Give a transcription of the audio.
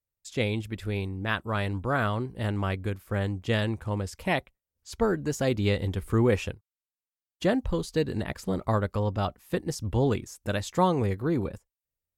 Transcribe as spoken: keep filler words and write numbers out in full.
Exchange between Matt Ryan Brown and my good friend Jen Comas-Keck spurred this idea into fruition. Jen posted an excellent article about fitness bullies that I strongly agree with.